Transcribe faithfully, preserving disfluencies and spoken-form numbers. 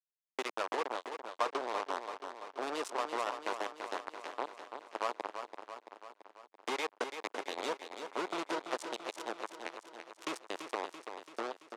Переговорно подумала, но не смогла отказать. Директор кабинета выглядел ослепительно. Чистый стол,